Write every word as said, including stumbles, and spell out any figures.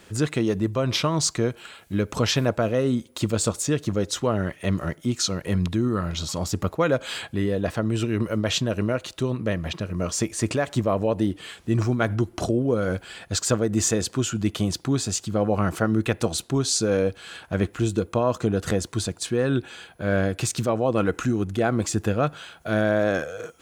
Dire qu'il y a des bonnes chances que le prochain appareil qui va sortir, qui va être soit un M un X, un M deux, un, on ne sait pas quoi, là, les, la fameuse rum- machine à rumeur qui tourne, ben machine à rumeur, c'est, c'est clair qu'il va y avoir des, des nouveaux MacBook Pro. Euh, est-ce que ça va être des seize pouces ou des quinze pouces? Est-ce qu'il va y avoir un fameux quatorze pouces euh, avec plus de ports que le treize pouces actuel? Euh, qu'est-ce qu'il va y avoir dans le plus haut de gamme, et cetera. Euh,